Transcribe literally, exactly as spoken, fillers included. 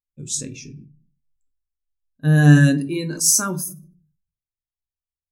Osation. And in South